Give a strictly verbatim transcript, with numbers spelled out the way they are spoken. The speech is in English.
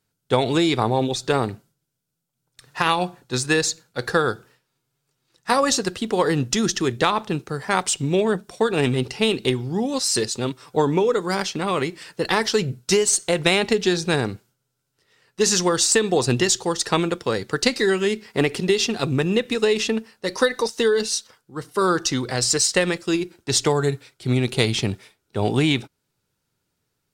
Don't leave. I'm almost done. How does this occur? How is it that people are induced to adopt and perhaps more importantly maintain a rule system or mode of rationality that actually disadvantages them? This is where symbols and discourse come into play, particularly in a condition of manipulation that critical theorists refer to as systemically distorted communication. Don't leave.